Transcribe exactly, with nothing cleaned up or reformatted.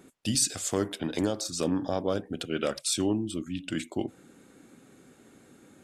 Dies erfolgt in enger Zusammenarbeit mit Redaktionen sowie durch Ko